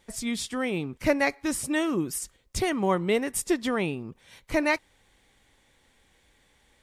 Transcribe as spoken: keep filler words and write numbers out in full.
As you stream, connect the snooze. ten more minutes to dream. Connect.